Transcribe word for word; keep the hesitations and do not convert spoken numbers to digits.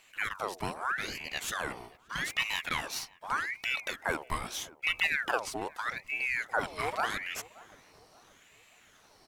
Estos de organización, las palabras, de grupos, de grupos, de grupos,